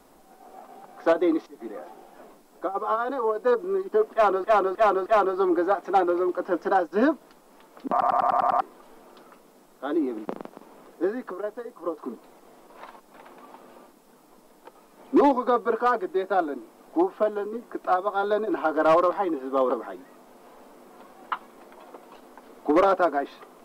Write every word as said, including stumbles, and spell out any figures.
كسادين الشفيرة كأبانا وده إثيوبيا نز نز نز نزم جزاتنا نزم قتلتنا الذهب علي يبي إذا كبرتي كبرتكم نوخ قبر كا قديت علني كوفلني كتابق علني إن حجر أورب حين زبا أورب حين كبراتها قايش